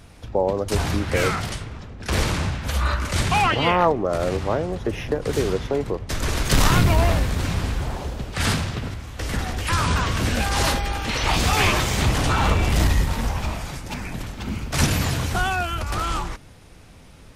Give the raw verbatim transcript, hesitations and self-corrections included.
Spawn, I think he's dead. Oh, yeah. Wow, man, why am I so shit to do with a sniper?